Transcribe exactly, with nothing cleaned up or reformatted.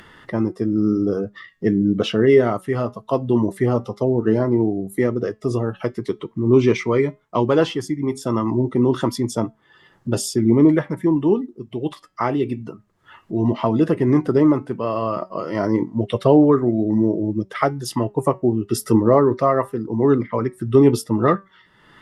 كانت البشرية فيها تقدم وفيها تطور يعني، وفيها بدأت تظهر حتة التكنولوجيا شوية، أو بلاش يا سيدي مئة سنة، ممكن نقول خمسين سنة. بس اليومين اللي احنا فيهم دول الضغوط عالية جدا، ومحاولتك ان انت دايما تبقى يعني متطور ومتحدث موقفك وباستمرار، وتعرف الأمور اللي حواليك في الدنيا باستمرار،